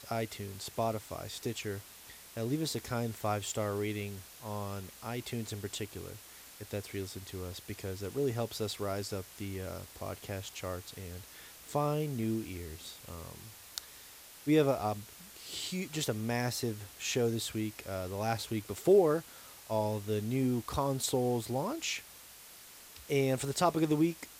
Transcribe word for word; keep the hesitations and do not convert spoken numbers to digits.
iTunes, Spotify, Stitcher. Uh, leave us a kind five-star rating on iTunes in particular, if that's where you listen to us, because that really helps us rise up the uh, podcast charts and find new ears. Um, we have a, a huge, just a massive show this week, uh, the last week before all the new consoles launch. And for the topic of the week,